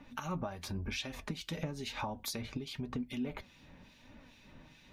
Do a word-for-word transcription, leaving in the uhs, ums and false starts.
Arbeiten beschäftigte er sich hauptsächlich mit dem Elektro-